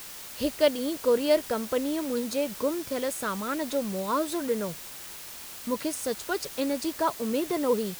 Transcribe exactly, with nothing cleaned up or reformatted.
हिक ॾींहुं कोरियर कंपनीअ मुंहिंजे गुम थियल सामान जो मुआवज़ो ॾिनो। मूंखे सचुपचु इन जी का उमेद न हुई।